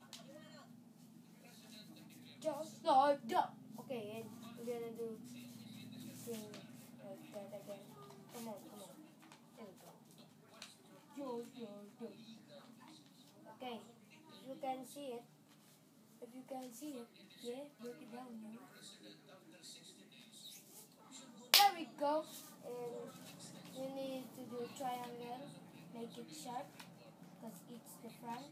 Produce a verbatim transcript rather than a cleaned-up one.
Just like that. Okay, we're gonna do thing like that again. Come on, come on. There we go. Just like that. Okay, if you can see it, if you can see it, yeah, break it down, yeah. There we go. And you need to do triangle, make it sharp, because it's the front.